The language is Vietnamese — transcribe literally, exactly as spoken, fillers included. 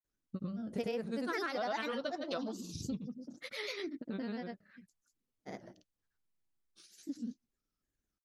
thì, thì, thì thứ hai là ăn nó có nhộn.